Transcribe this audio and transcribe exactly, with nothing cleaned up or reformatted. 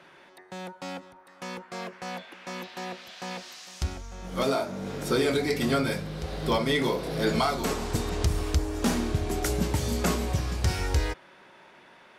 Hola, soy Enrique Quiñones, tu amigo, el mago.